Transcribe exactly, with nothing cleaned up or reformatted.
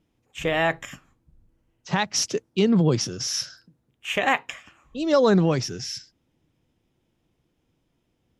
Check. Text invoices. Check. Email invoices.